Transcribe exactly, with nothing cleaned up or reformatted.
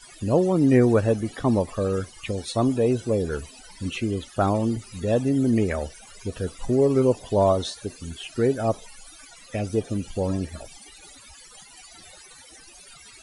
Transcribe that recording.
No one knew what had become of her till some days later, when she was found dead in the meal, with her poor little claws sticking straight up as if imploring help.